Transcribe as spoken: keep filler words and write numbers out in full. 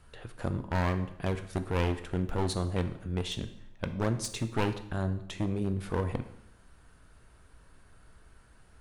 to have come armed out of the grave to impose on him a mission at once too great and too mean for him.